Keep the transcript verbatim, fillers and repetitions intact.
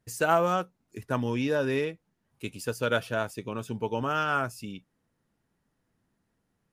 empezaba esta movida de que quizás ahora ya se conoce un poco más y